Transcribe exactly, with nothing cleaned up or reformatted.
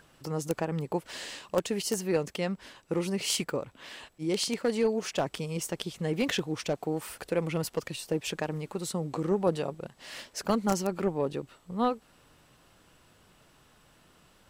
do nas do karmników, oczywiście z wyjątkiem różnych sikor. Jeśli chodzi o łuszczaki, z takich największych łuszczaków, które możemy spotkać tutaj przy karmniku, to są grubodzioby. Skąd nazwa grubodziób? No,